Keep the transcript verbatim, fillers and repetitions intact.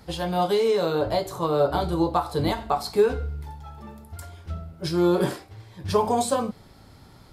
J'aimerais euh, être euh, un de vos partenaires parce que je j'en consomme.